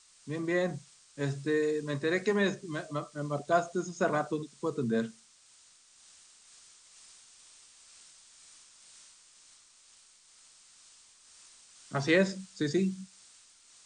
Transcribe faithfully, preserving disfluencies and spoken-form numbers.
Bien, bien. Este, me enteré que me, me, me marcaste hace rato, no te puedo atender. Así es, sí, sí.